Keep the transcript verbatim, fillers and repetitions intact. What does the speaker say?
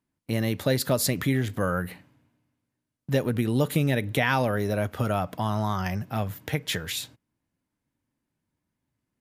in a place called Saint Petersburg that would be looking at a gallery that I put up online of pictures.